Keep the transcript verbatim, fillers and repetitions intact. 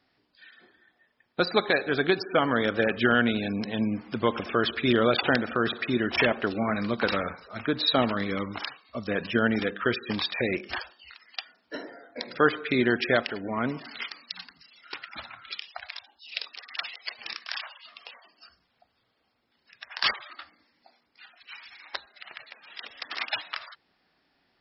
Let's look at, there's a good summary of that journey in, in the book of First Peter. Let's turn to First Peter chapter one and look at a, a good summary of, of that journey that Christians take. First Peter chapter one.